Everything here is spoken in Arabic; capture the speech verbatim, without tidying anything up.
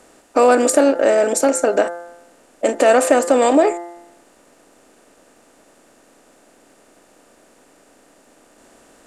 هو المسل... آه، المسلسل ده، انت تعرف يا عصام عمر؟